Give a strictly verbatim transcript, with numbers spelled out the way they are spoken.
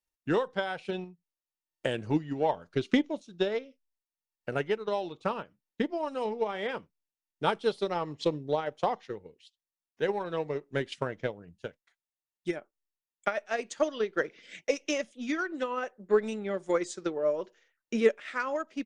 your passion, and who you are. Because people today, and I get it all the time, people want to know who I am. Not just that I'm some live talk show host. They want to know what makes Frank Hellering tick. Yeah, I, I totally agree. If you're not bringing your voice to the world, you know, how are people